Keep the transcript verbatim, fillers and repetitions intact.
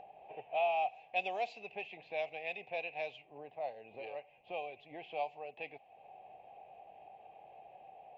Uh, and the rest of the pitching staff, now Andy Pettitte has retired, is that yeah. right? So it's yourself, right? Take a